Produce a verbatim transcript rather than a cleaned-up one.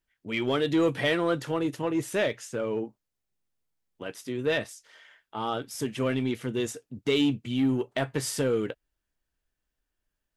we want to do a panel in twenty twenty-six, so let's do this. Uh, so joining me for this debut episode